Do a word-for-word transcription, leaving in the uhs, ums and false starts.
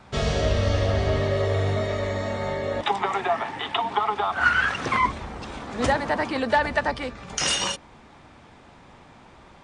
Il tombe vers le dame, il tombe vers le dame. Le dame est attaqué, le dame est attaqué.